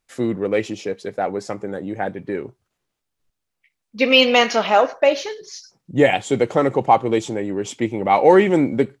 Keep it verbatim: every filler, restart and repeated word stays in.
food relationships if that was something that you had to do. Do you mean mental health patients? Yeah, so the clinical population that you were speaking about, or even the